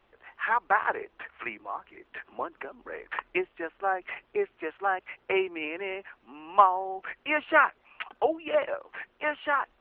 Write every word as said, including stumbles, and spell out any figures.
How about it? Flea market, Montgomery. It's just like, it's just like a mini mall. Earshot. Oh, yeah. Earshot.